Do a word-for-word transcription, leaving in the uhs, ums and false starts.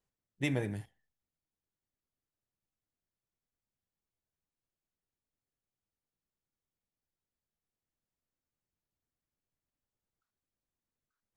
Dime, dime.